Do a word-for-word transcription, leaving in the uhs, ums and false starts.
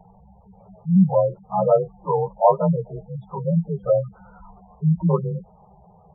Meanwhile, Ada explored alternative instrumentation, including